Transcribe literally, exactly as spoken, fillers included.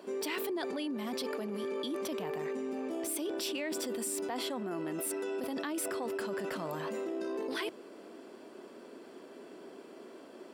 definitely magic when we eat together. Say cheers to the special moments with an ice-cold Coca-Cola. Life